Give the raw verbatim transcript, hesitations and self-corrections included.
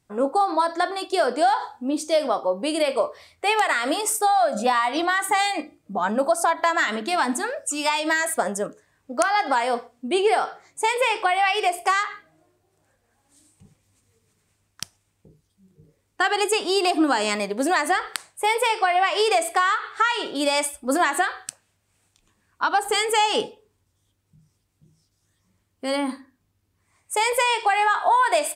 भन्नुको मतलब नै के हो त्यो मिस्टेक भएको बिग्रेको त्यही भएर हामी सो ज्यारिमासेन भन्नुको सट्टामा हामी के भन्छौं चिगाइमास भन्छौं गलत भयो बिग्र्यो सेन्सेई कोरेवाई देसु का तपाईले चाहिँ ई लेख्नु भयो यहाँनेरि बुझ्नु भएको छ सेन्सेई कोरेवाई देसु का हाई ई देस बुझ्नु भएको छ अब सेन्सेई सेन्सेई कोरेवा ओ देसु